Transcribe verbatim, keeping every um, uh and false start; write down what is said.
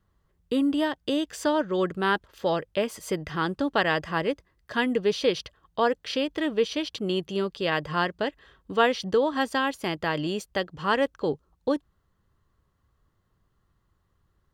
India एक सौ roadmap for S सिद्धांतों पर आधारित खंड विशिष्ट और क्षेत्र विशिष्ट नीतियों के आधार पर वर्ष दो हज़ार सैंतालीस तक भारत को उच्च